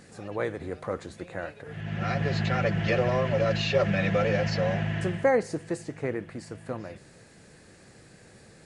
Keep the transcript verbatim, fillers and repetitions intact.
It's in the way that he approaches the character. I'm just trying to get along without shoving anybody, that's all. It's a very sophisticated piece of filmmaking.